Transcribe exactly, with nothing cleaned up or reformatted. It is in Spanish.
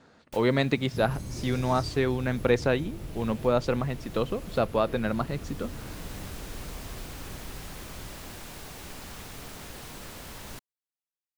Obviamente quizás si uno hace una empresa ahí, uno pueda ser más exitoso, o sea, pueda tener más éxito.